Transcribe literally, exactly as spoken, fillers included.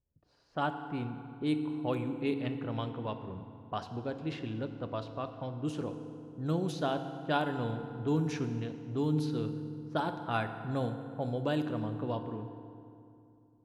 सात तीन एक हो यू ए एन क्रमांक वापरून पासबुकांतली शिल्लक तपासपाक हांव दुसरो णव सात चार णव दोन शुन्य दोन स सात आठ णव हो मोबायल क्रमांक वापरून